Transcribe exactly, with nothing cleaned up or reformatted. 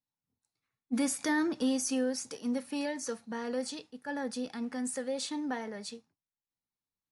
This term is used in the fields of biology, ecology, and conservation biology.